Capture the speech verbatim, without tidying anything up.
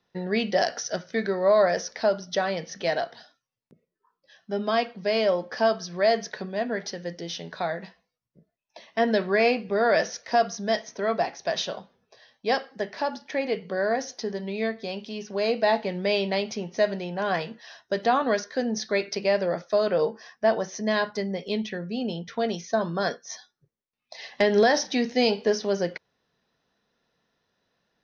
redux of Figueroa's Cubs-Giants getup. The Mike Vail Cubs-Reds commemorative edition card. And the Ray Burris Cubs-Mets throwback special. Yep, the Cubs traded Burris to the New York Yankees way back in May nineteen seventy-nine, but Donruss couldn't scrape together a photo that was snapped in the intervening twenty-some months. And lest you think this was a